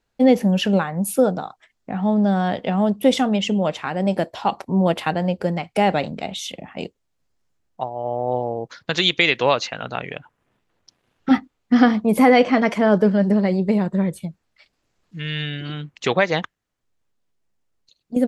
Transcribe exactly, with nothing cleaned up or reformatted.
那层是蓝色的，然后呢，然后最上面是抹茶的那个 top，抹茶的那个奶盖吧，应该是，还有哦，那这一杯得多少钱呢？大约？啊啊，你猜猜看，他开到多伦多了，一杯要多少钱？嗯，九块钱。你怎